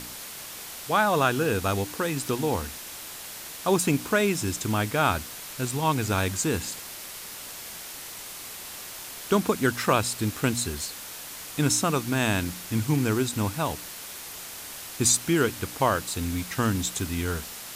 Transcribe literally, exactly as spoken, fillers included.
While I live, I will praise the Lord. I will sing praises to my God as long as I exist. Don't put your trust in princes, in a son of man in whom there is no help. His spirit departs and returns to the earth.